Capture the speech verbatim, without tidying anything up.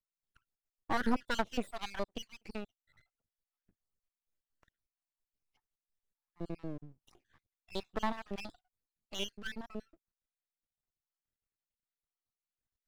और हम काफी शरारती भी थे। हम्म, एक बार हमने एक बार हम